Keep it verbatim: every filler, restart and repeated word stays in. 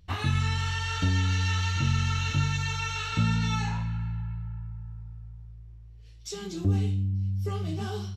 Turned away from it all.